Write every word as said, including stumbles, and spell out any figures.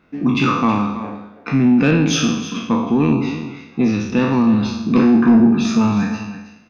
утихала. Комендантша успокоилась и заставила нас друг другу послать.